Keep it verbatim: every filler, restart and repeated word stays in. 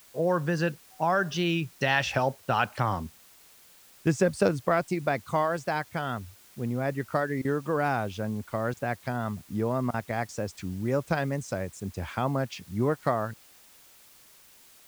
or visit r g dash help dot com. This episode is brought to you by Cars dot com. When you add your car to your garage on Cars dot com, you'll unlock access to real-time insights into how much your car